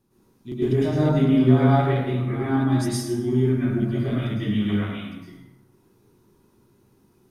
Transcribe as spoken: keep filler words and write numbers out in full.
Libertà di migliorare il programma e distribuirne pubblicamente i miglioramenti.